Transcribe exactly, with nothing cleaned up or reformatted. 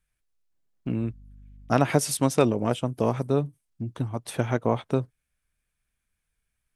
مم. انا حاسس مثلا لو معايا شنطة واحدة ممكن احط فيها حاجة واحدة.